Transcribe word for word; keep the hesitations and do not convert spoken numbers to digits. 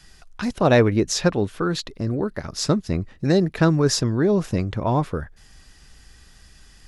I thought I would get settled first and work out something, and then come with some real thing to offer.